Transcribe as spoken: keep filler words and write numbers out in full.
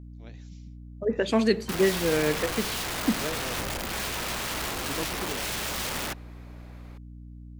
Ouais. Oui, ça change des petits déj euh, classiques. Ouais, ouais, ouais. C'est dans beaucoup de...